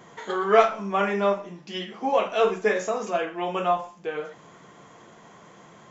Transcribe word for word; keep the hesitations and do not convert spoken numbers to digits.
Rachmaninoff indeed. Who on earth is that? It sounds like Romanov, the